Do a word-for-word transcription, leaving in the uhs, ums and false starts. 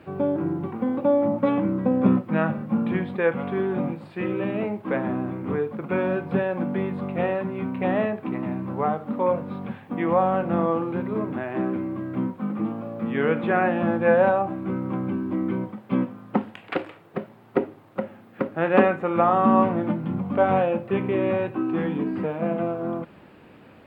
Now two-step to the ceiling fan with the birds and the bees. Can you can can? Why of course you are no little man. You're a giant elf. I dance along and buy a ticket to yourself.